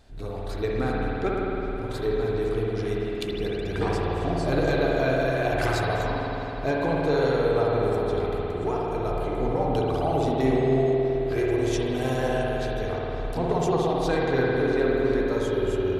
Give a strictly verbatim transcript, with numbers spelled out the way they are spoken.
Dans, entre les mains du peuple, entre les mains des vrais moujahidines qui étaient à l'intérieur de la France, elle, elle, elle, grâce à la France. Elle, quand euh, l'armée de Fatih a pris le pouvoir, elle l'a pris au nom de grands idéaux révolutionnaires, et cetera. Quand en soixante-cinq, le deuxième coup d'État se, se